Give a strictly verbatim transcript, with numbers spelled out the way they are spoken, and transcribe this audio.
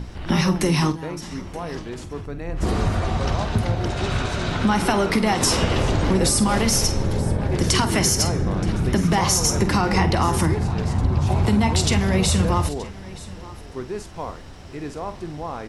I hope they help. Banks require this for financing, but often other businesses... My fellow cadets, we're the smartest, the toughest, the best the C O G had to offer. The next generation of officers. For this part, it is often wise